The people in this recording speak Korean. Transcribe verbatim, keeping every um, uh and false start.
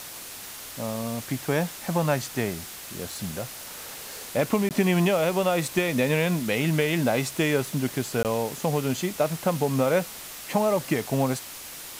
어, 빅토의 Have a Nice Day 였습니다. 애플미트님은요, Have a Nice Day, 내년에는 매일매일 나이스 데이였으면 좋겠어요. 송호준 씨, 따뜻한 봄날에 평화롭게 공원에서